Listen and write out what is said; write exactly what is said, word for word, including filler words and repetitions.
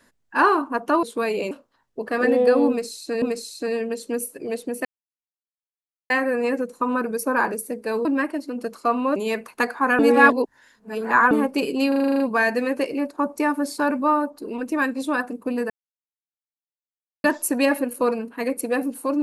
اه هتطول شوية يعني. وكمان الجو امم. مش مش مش مش, مش مساعد ان هي تتخمر بسرعة. لسه الجو معاك عشان تتخمر، يعني هي بتحتاج حرارة امم. بقى. عاملها تقلي، وبعد ما تقلي تحطيها في الشربات، وانتي ما عندكيش وقت لكل ده. حاجات تسيبيها في الفرن، حاجات تسيبيها في الفرن